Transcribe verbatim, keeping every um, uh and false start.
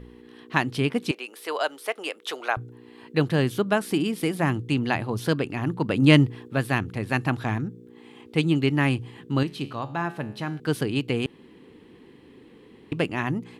hạn chế các chỉ định siêu âm xét nghiệm trùng lặp, đồng thời giúp bác sĩ dễ dàng tìm lại hồ sơ bệnh án của bệnh nhân và giảm thời gian thăm khám. Thế nhưng đến nay mới chỉ có ba phần trăm cơ sở y tế bệnh án